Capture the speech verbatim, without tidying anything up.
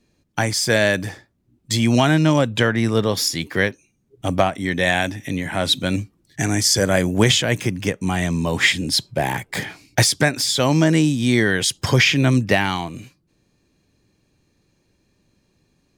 I said, do you want to know a dirty little secret about your dad and your husband? And I said, I wish I could get my emotions back. I spent so many years pushing them down.